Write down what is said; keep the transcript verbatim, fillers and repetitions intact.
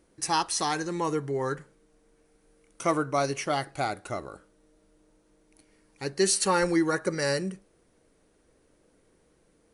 top side of the motherboard covered by the trackpad cover. At this time, we recommend